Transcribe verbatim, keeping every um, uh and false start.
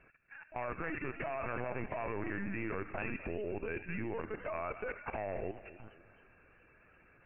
Our gracious God, our loving Father, we indeed are thankful that you are the God that calls